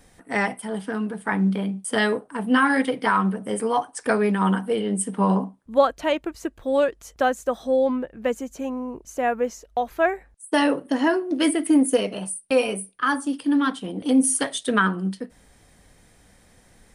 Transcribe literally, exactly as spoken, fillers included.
uh, telephone befriending. So I've narrowed it down, but there's lots going on at Vision Support. What type of support does the home visiting service offer? So the home visiting service is, as you can imagine, in such demand.